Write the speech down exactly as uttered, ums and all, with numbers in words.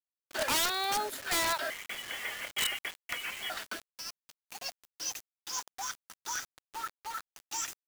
Oh, snap.